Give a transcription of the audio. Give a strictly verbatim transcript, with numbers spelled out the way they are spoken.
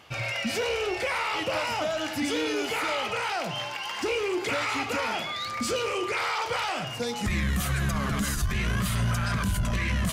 Zugabe! Zugabe! Zugabe! Zugabe! Thank you.